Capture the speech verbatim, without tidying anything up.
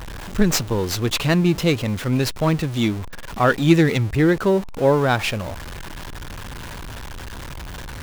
Principles which can be taken from this point of view are either empirical or rational.